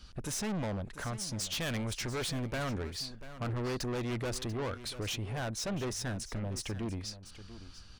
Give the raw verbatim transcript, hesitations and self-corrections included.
At the same moment, Constance Channing was traversing the Boundaries, on her way to Lady Augusta York's, where she had, some day since, commenced her duties.